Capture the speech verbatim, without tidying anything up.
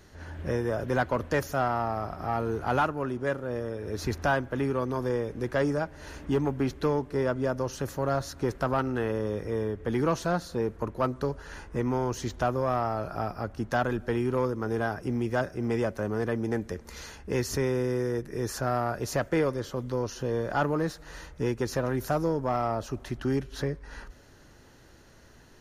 eh, de, de la corteza al, al árbol y ver eh, si está en peligro o no de, de caída, y hemos visto que había dos séforas que estaban eh, eh, peligrosas, eh, por cuanto hemos instado a, a, a quitar el peligro de manera inmediata, de manera inminente. Ese, esa, ese apeo de esos dos eh, árboles eh, que se ha realizado va a sustituirse